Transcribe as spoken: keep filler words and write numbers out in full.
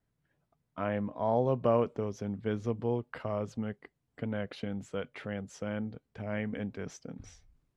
I'm all about those invisible cosmic connections that transcend time and distance.